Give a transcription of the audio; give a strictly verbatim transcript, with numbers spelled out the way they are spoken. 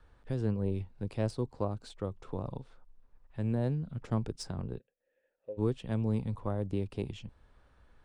Presently the castle clock struck twelve, and then a trumpet sounded, of which Emily inquired the occasion.